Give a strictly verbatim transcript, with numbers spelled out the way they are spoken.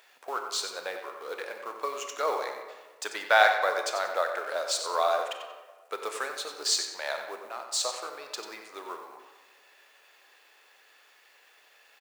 importance in the neighborhood and proposed going, to be back by the time Doctor S arrived, but the friends of the sick man would not suffer me to leave the room.